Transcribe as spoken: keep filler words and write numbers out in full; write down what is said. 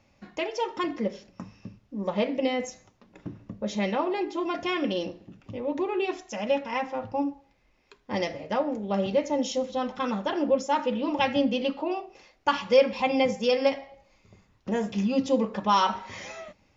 حتى تنبقى نتلف. والله البنات واش انا ولا نتوما كاملين؟ ايوا قولوا لي في التعليق عافاكم. انا بعدا والله الا تنشوف تنبقى نهضر نقول صافي اليوم غادي ندير لكم تحضير بحال الناس ديال ناس اليوتيوب الكبار.